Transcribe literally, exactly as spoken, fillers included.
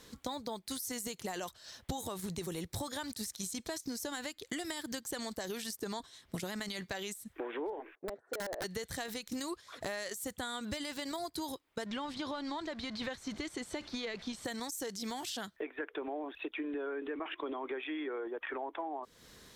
dans tous ces éclats. Alors, pour vous dévoiler le programme, tout ce qui s'y passe, nous sommes avec le maire d'Auxerre-Montaru, justement. Bonjour Emmanuel Paris. Bonjour. Merci d'être avec nous. Euh, c'est un bel événement autour bah, de l'environnement, de la biodiversité. C'est ça qui, qui s'annonce dimanche. Exactement. C'est une, une démarche qu'on a engagée euh, il y a très longtemps.